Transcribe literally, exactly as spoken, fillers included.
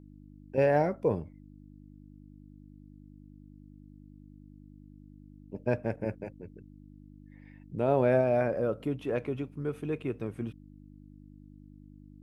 É, pô. Não, é, é, é, o que eu, di- é que eu digo pro meu filho aqui. Então, meu filho